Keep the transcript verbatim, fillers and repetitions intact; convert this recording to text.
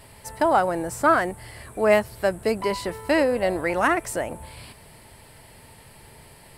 This pillow in the sun with a big dish of food and relaxing.